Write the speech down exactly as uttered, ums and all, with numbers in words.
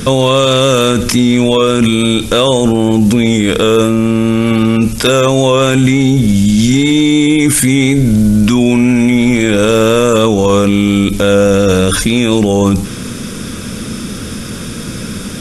السماوات والأرض أنت وليي في الدنيا والآخرة